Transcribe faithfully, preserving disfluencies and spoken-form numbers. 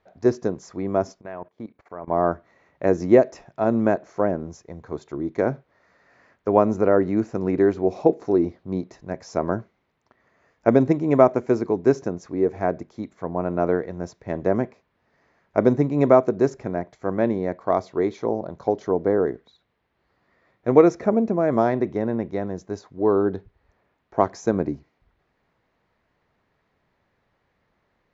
distance we must now keep from our as yet unmet friends in Costa Rica, the ones that our youth and leaders will hopefully meet next summer. I've been thinking about the physical distance we have had to keep from one another in this pandemic. I've been thinking about the disconnect for many across racial and cultural barriers. And what has come into my mind again and again is this word, proximity.